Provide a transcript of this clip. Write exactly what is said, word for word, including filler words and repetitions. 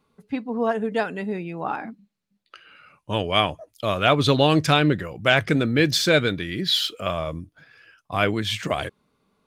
people who who don't know who you are. Oh, wow. Uh, that was a long time ago. Back in the mid seventies, um, I was driving.